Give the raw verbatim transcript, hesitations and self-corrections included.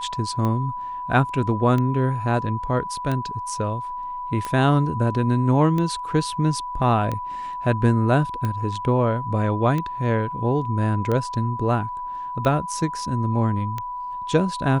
reached his home, after the wonder had in part spent itself, he found that an enormous Christmas pie had been left at his door by a white-haired old man dressed in black, about six in the morning. Just after